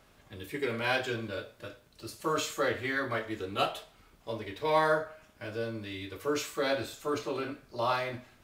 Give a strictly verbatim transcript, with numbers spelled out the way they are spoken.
And if you can imagine that, that the first fret here might be the nut on the guitar, and then the, the first fret is first line,